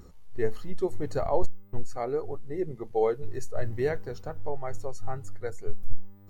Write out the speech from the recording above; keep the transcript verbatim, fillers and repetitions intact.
Der Friedhof mit der Ausstellungshalle und Nebengebäuden ist ein Werk des Stadtbaumeisters Hans Gressel.